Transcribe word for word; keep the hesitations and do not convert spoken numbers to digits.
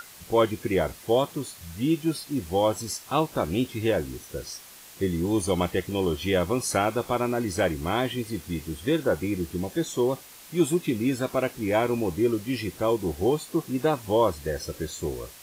Pode criar fotos, vídeos e vozes altamente realistas. Ele usa uma tecnologia avançada para analisar imagens e vídeos verdadeiros de uma pessoa e os utiliza para criar um modelo digital do rosto e da voz dessa pessoa.